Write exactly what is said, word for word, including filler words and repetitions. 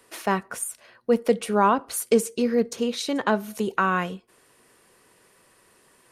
effects with the drops is irritation of the eye.